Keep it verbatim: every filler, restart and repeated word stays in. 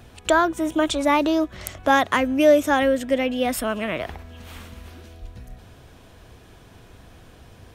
dogs as much as I do, but I really thought it was a good idea, so I'm gonna do it.